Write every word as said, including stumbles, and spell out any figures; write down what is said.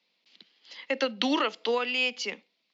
эта дура в туалете